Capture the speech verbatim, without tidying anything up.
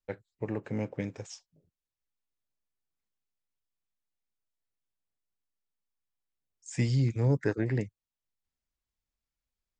por lo que me cuentas. Sí, no, terrible.